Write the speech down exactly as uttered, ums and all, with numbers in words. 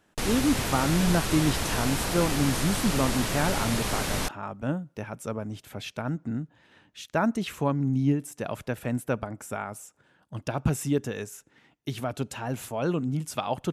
Irgendwann, nachdem ich tanzte und einen süßen blonden Kerl angebaggert habe, der hat's aber nicht verstanden, stand ich vorm Nils, der auf der Fensterbank saß. Und da passierte es. Ich war total voll und Nils war auch total